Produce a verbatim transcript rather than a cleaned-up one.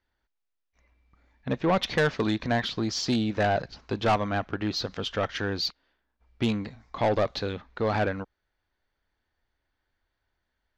And if you watch carefully, you can actually see that the Java MapReduce infrastructure is being called up to go ahead and